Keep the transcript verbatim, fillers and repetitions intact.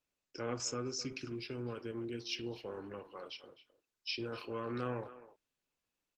طرف صد و سی کیلوش اومده میگه چی بخورم لاغر شم، چی نخورم نه